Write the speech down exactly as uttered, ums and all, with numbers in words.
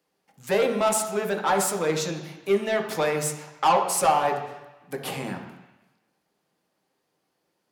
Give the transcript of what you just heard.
They must live in isolation in their place outside the camp.